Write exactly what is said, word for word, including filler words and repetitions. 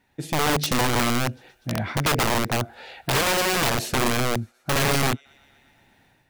수요일 진료를 하게 됩니다. 하나님의 말씀은 하나님